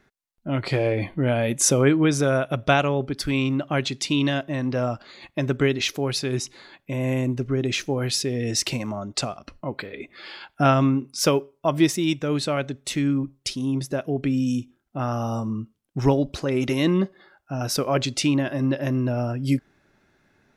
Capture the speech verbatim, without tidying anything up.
Okay, right. So it was a, a battle between Argentina and uh, and the British forces, and the British forces came on top. Okay. Um, so obviously those are the two teams that will be um, role played in. Uh, so Argentina and and uh, U.